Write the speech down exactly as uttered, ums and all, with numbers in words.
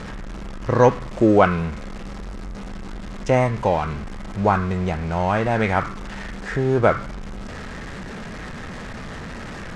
รบกวนแจ้งก่อนวันหนึ่งอย่างน้อยได้ไหมครับคือแบบ